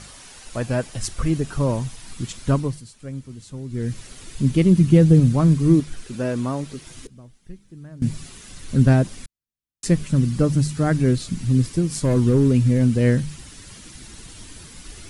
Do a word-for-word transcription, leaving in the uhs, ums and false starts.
By that esprit de corps, which doubles the strength of the soldier, and getting together in one group to the amount of about fifty men, and that exception of a dozen stragglers whom he still saw rolling here and there.